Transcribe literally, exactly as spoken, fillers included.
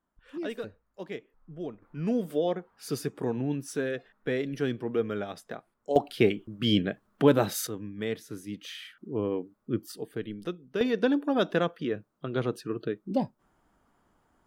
Este. Adică, ok, bun, nu vor să se pronunțe pe nicio din problemele astea. Ok, bine. Păi da, să mergi să zici, uh, îți oferim, dă, dă, dă-le în problema terapie angajaților tăi. Da.